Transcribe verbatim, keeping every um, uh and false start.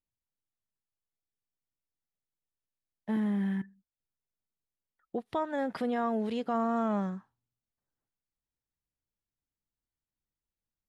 에, 오빠는 그냥 우리가,